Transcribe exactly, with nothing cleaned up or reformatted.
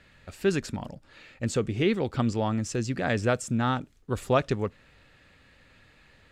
a physics model. And so behavioral comes along and says, you guys, that's not reflective of what